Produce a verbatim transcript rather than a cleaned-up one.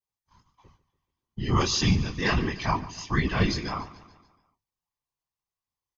You were seen at the enemy camp three days ago.